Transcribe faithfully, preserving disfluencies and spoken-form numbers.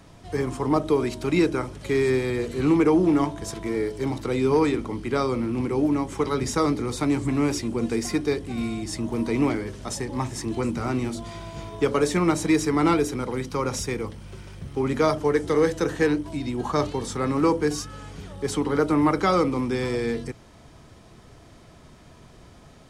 En formato de historieta, que el número uno, que es el que hemos traído hoy, el compilado en el número uno, fue realizado entre los años mil novecientos cincuenta y siete y cincuenta y nueve, hace más de cincuenta años, y apareció en una serie semanales en la revista Hora Cero, publicadas por Héctor Westergel y dibujadas por Solano López. Es un relato enmarcado en donde